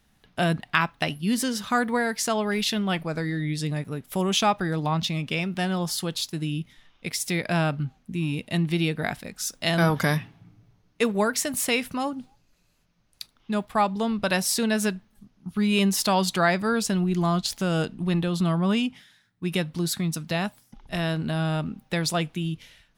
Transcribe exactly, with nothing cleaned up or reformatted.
an app that uses hardware acceleration, like whether you're using like like Photoshop or you're launching a game, then it'll switch to the exterior um the NVIDIA graphics. And oh, okay, it works in safe mode, no problem. But as soon as it reinstalls drivers and we launch the Windows normally, we get blue screens of death. And um, there's like the